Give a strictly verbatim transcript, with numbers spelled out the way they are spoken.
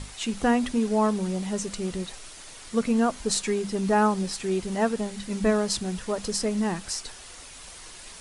She thanked me warmly and hesitated, looking up the street and down the street in evident embarrassment what to say next.